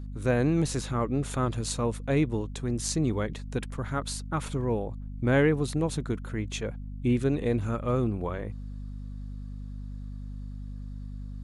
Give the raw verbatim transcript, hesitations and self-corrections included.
Then Missus Houghton found herself able to insinuate that perhaps, after all, Mary was not a good creature, even in her own way.